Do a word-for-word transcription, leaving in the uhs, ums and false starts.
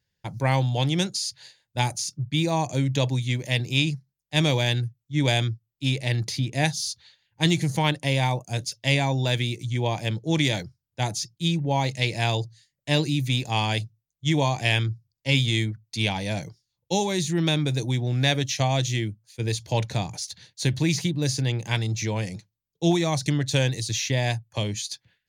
at Brown Monuments. That's B R O W N E M O N U M E N T S. And you can find Eyal at Eyal Levi U R M Audio. That's E Y A L L E V I U R M A U D I O. Always remember that we will never charge you for this podcast, so please keep listening and enjoying. All we ask in return is a share, post,